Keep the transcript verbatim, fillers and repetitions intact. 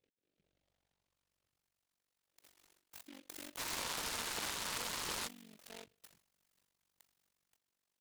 смотреть